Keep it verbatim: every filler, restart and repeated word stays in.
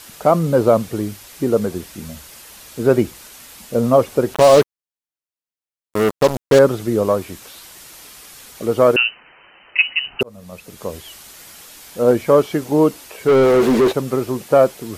camp més ampli i la medicina. És a dir, el nostre cos som éssers biològics. Aleshores, el nostre cos. Això ha sigut, eh, diguéssim, resultat,